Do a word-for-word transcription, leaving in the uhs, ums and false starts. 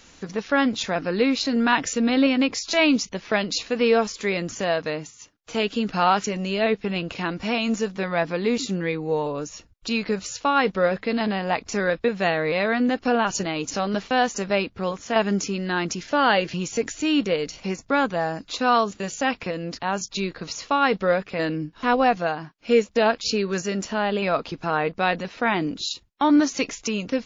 of the French Revolution, Maximilian exchanged the French for the Austrian service, taking part in the opening campaigns of the Revolutionary Wars. Duke of Zweibrücken and Elector of Bavaria and the Palatinate. On the first of April seventeen ninety-five he succeeded his brother, Charles the Second, as Duke of Zweibrücken. However, his duchy was entirely occupied by the French. On the sixteenth of